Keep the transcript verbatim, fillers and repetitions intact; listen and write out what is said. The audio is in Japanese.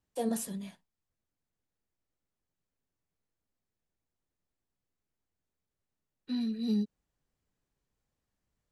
ちゃいますよね。うんうん。